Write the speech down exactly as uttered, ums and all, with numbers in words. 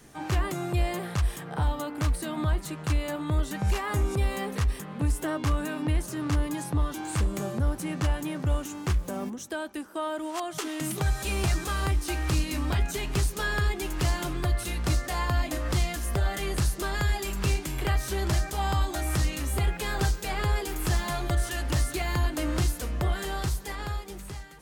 А вокруг все мальчики, а мужика нет. Быть с тобою вместе мы не сможем. Все равно тебя не брошу, потому что ты хороший. Сладкие мальчики, мальчики с маником, ночью кидают мне в сторис смайлики. Крашеные волосы, в зеркало пялятся. Лучше друзьями мы с тобой останемся.